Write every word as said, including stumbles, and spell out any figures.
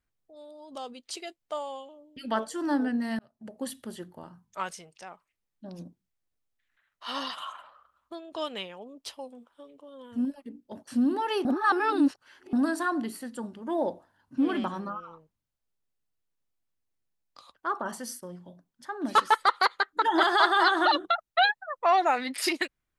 어, 나 미치겠다. 이거 맞추고 나면은 먹고 싶어질 거야. 아, 진짜? 어. 하, 흥건해. 엄청 흥건한. 국물이, 어, 국물이 콩나물 먹는 사람도 있을 정도로 국물이 많아. 음, 아, 맛있어, 이거. 참 맛있어. 어, 나 미치겠다.